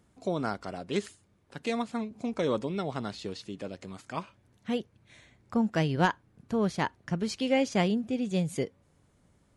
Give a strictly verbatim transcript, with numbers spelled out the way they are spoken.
コーナーからです。竹山さん、今回はどんなお話をしていただけますか？はい。今回は当社株式会社インテリジェンス